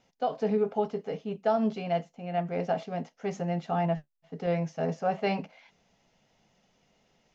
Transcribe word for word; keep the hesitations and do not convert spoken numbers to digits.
doctor who reported that he'd done gene editing in embryos actually went to prison in China for doing so. So I think